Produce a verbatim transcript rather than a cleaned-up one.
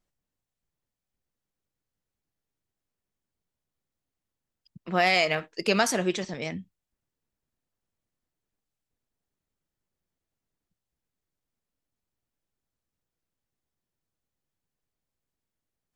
Bueno, ¿qué más a los bichos también?